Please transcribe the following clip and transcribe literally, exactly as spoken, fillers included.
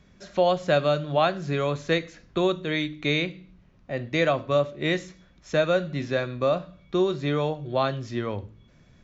four seven one zero six two three K and date of birth is seven December two zero one zero.